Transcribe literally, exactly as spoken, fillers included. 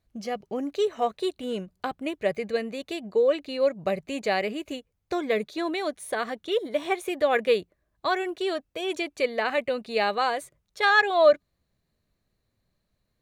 जब उनकी hockey team अपने प्रतिद्वंद्वी के गोल की ओर बढ़ती जा रही थी तो लड़कियों में उत्साह की लहर सी दौड़ गई और उनकी उत्तेजित चिल्लाहटों की आवाज चारों ओर।